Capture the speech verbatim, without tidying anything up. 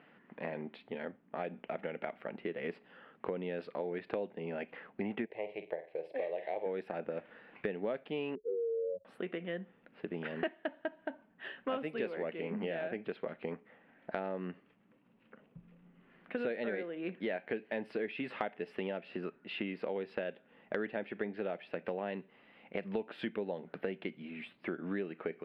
And, you know, I, I've known about Frontier Days. Courtney has always told me, like, we need to do pancake breakfast. But, like, I've always either been working or... Sleeping in. Sleeping in. Mostly I think just working. working. Yeah, yeah, I think just working. Um... Because so it's anyway, early. Yeah, cause, and so she's hyped this thing up. She's she's always said, every time she brings it up, she's like, the line, it looks super long, but they get used through it really quickly.